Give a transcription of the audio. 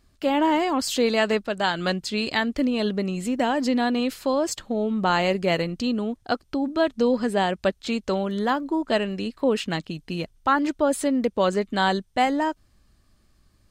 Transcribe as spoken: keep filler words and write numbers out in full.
ਕਹਿਣਾ ਹੈ ਆਸਟ੍ਰੇਲੀਆ ਦੇ ਪ੍ਰਧਾਨ ਮੰਤਰੀ ਐਂਥਨੀ ਐਲਬਨੀਜ਼ੀ ਦਾ, ਜਿਨ੍ਹਾਂ ਨੇ ਫਰਸਟ ਹੋਮ ਬਾਇਰ ਗਾਰੰਟੀ ਨੂੰ ਅਕਤੂਬਰ ਦੋ ਹਜ਼ਾਰ ਪੱਚੀ ਤੋਂ ਲਾਗੂ ਕਰਨ ਦੀ ਘੋਸ਼ਣਾ ਕੀਤੀ ਹੈ। ਪੰਜ ਪਰਸੈਂਟ ਡਿਪੋਜ਼ਿਟ ਨਾਲ ਪਹਿਲਾ